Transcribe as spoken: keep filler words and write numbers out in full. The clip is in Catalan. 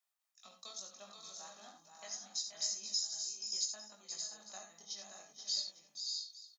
El cos de tramuntana és més massís i està també envoltat de jardins.